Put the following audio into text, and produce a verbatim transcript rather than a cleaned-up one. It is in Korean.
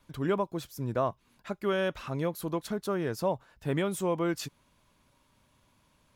돌려받고 싶습니다. 학교에 방역 소독 철저히 해서 대면 수업을 진...